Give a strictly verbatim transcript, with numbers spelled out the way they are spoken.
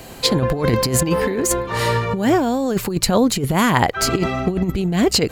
aboard a Disney cruise? Well, if we told you that, it wouldn't be magic,